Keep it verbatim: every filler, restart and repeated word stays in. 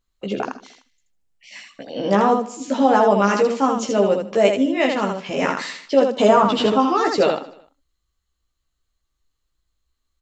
我觉得。嗯然后后来我妈就放弃了我对音乐上的培养，就培养我去学画画去了。